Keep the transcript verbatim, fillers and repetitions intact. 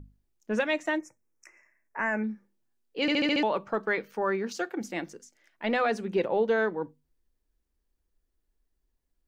Does that make sense? Um, is it appropriate for your circumstances? I know as we get older, we're